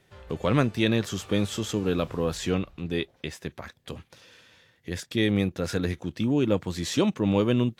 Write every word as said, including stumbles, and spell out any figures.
lo cual mantiene el suspenso sobre la aprobación de este pacto. Es que mientras el Ejecutivo y la oposición promueven un